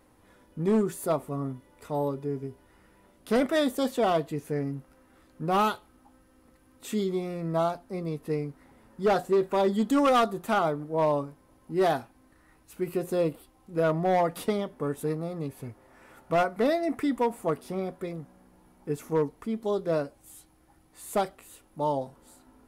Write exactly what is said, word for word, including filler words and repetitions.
new stuff on Call of Duty. Campaign is a strategy thing, not cheating, not anything. Yes, if uh, you do it all the time, well, yeah, it's because they, they're more campers than anything. But banning people for camping is for people that suck balls.